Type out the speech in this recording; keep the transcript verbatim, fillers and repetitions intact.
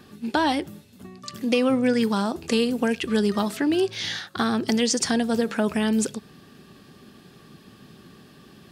but they were really well. They worked really well for me. Um, and there's a ton of other programs